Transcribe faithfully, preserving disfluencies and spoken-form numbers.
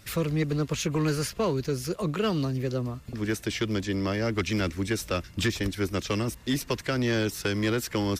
W formie będą poszczególne zespoły, to jest ogromna niewiadoma. dwudziesty siódmy dzień maja, godzina dwudziesta dziesięć wyznaczona i spotkanie z Mielecką